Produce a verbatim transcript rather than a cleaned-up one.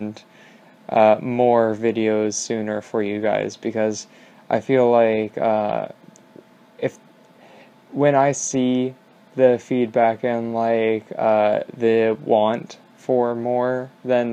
uh, more videos sooner for you guys, because I feel like uh, if when I see the feedback and like uh, the want for more, then